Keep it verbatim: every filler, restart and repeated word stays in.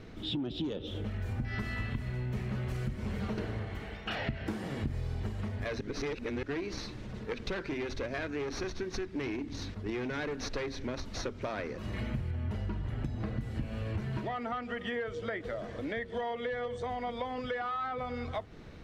σημασίας. As we see in the Greece, if Turkey is to have the assistance it needs, the United States must supply it. one hundred years later, the Negro lives on a lonely island of